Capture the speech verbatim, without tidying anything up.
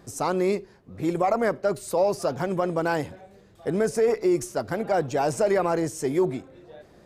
किसान ने भीलवाड़ा में अब तक सौ सघन वन बनाए हैं। इनमें से एक सघन का जायजा लिया हमारे सहयोगी।